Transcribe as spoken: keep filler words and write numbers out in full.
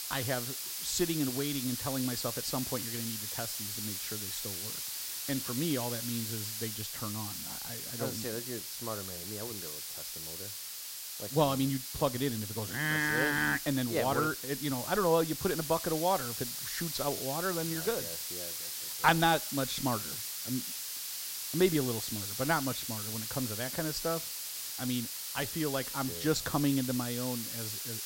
I have sitting and waiting and telling myself at some point you're going to need to test these to make sure they still work. And for me, all that means is they just turn on. I, I don't. I was say that's your smarter man. Me, I wouldn't be able to test the motor. Like well, I mean, you plug it in, and if it goes, and then yeah, water, it, you know, I don't know. You put it in a bucket of water. If it shoots out water, then you're good. I guess, yeah, I guess, yeah. I'm not much smarter. I'm maybe a little smarter, but not much smarter when it comes to that kind of stuff. I mean, I feel like I'm yeah. just coming into my own as, as